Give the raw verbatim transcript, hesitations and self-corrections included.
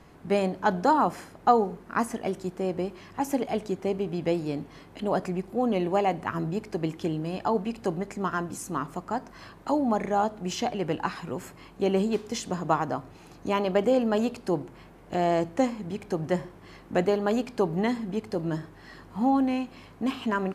بين الضعف أو عسر الكتابة. عسر الكتابة بيبين إنه وقت اللي بيكون الولد عم بيكتب الكلمة أو بيكتب مثل ما عم بيسمع فقط، أو مرات بيشقلب الأحرف يلي هي بتشبه بعضها. يعني بدل ما يكتب آه ته بيكتب ده، بدل ما يكتب نه بيكتب مه. هون نحن